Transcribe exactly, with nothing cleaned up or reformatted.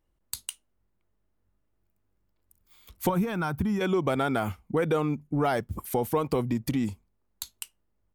For here na three yellow banana wey don ripe for front of the tree.